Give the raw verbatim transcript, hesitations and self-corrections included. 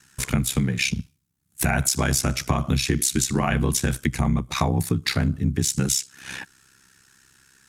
of transformation. That's why such partnerships with rivals have become a powerful trend in business.